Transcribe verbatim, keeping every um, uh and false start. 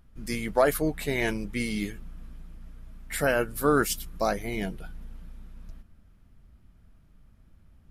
The rifle can be traversed by hand.